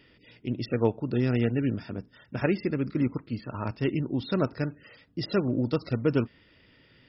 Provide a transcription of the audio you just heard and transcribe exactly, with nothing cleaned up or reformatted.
in isagoo ku dayanaya Nabi Maxamed naxariistii nabadgelyo korkiisa ahaatee in uu sanadkan isagu uu dadka bedel